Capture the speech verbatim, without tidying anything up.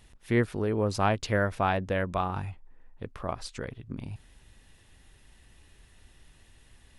Fearfully was I terrified thereby. It prostrated me.